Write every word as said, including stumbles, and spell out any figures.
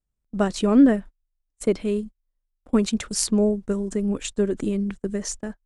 "But yonder," said he, pointing to a small building which stood at the end of the vista.